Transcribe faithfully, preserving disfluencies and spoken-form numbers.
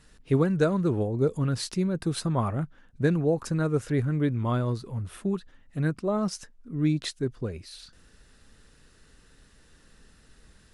He went down the Volga on a steamer to Samara, then walked another three hundred miles on foot, and at last reached the place.